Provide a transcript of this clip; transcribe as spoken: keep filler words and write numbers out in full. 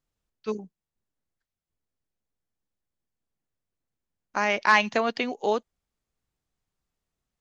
Do... Ah, é- ah, então eu tenho outro.